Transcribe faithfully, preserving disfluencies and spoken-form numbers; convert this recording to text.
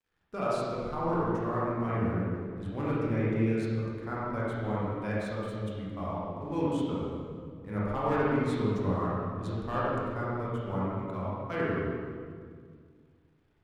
Thus, the power of drawing minor is one of the ideas of the complex one of that substance we call the lodestone, and a power to be so drawn is a part of the complex one we call iron.